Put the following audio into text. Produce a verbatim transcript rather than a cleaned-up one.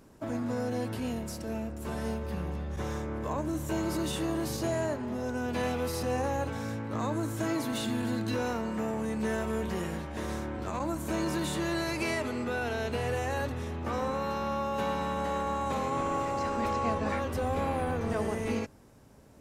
But I can't stop thinking of all the things I should have said, but I never said. And all the things we should have done, but we never did. And all the things I should have given, but I didn't. Oh, until we're together, no one.